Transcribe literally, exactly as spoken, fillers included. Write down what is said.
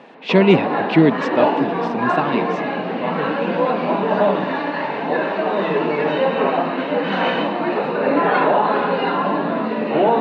Surely have procured the stuff for use in his eyes.